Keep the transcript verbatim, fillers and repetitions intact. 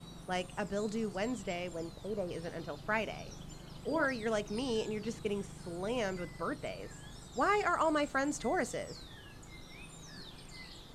like a bill due Wednesday when payday isn't until Friday. Or you're like me and you're just getting slammed with birthdays. Why are all my friends Tauruses?